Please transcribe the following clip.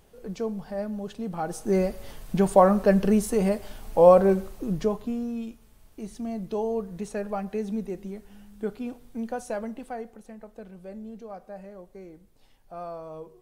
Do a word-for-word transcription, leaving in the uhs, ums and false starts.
जो है मोस्टली भारत से है, जो फॉरेन कंट्री से है, और जो कि इसमें दो डिसएडवांटेज भी देती है, क्योंकि इनका पचहत्तर परसेंट ऑफ द रेवेन्यू जो आता है ओके